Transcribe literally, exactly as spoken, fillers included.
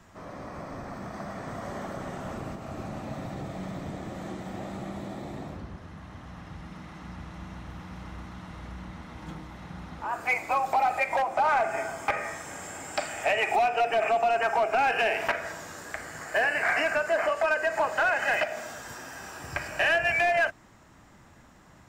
Atenção para a decontagem. L quatro, atenção para a decontagem. L cinco, atenção para a decontagem. L seis.